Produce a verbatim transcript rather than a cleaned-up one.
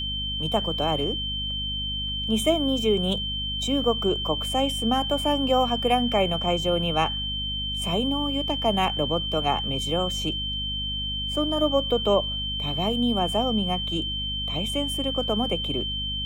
見たことある？にせんにじゅうに中国国際スマート産業博覧会の会場には、才能豊かなロボットが目白押し。そんなロボットと互いに技を磨き、対戦することもできる。